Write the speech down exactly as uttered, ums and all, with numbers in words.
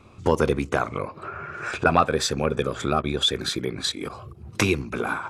poder evitarlo. La madre se muerde los labios en silencio. Tiembla.